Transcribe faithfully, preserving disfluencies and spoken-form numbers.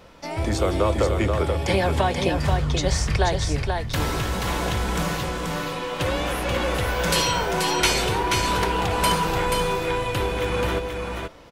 These are not our people. They are Vikings, just like you.